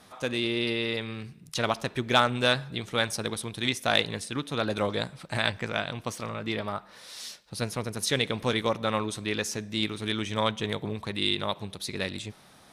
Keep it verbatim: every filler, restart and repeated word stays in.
di, cioè la parte più grande di influenza da questo punto di vista è innanzitutto dalle droghe, anche se è un po' strano da dire, ma sono sensazioni che un po' ricordano l'uso di L S D, l'uso di allucinogeni o comunque di, no, appunto, psichedelici.